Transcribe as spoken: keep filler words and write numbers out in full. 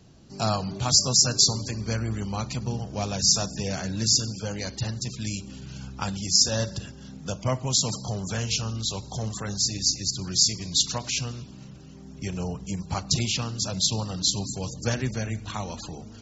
Um, Pastor said something very remarkable while I sat there. I listened very attentively, and he said the purpose of conventions or conferences is to receive instruction, you know, impartations, and so on and so forth. Very, very powerful.